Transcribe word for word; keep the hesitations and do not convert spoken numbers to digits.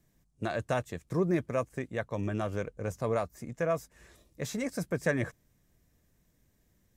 na etacie, w trudnej pracy jako menadżer restauracji. I teraz ja się nie chcę specjalnie